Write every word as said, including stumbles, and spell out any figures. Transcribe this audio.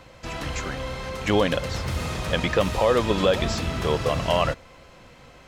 retreat. Join us and become part of a legacy built on honor,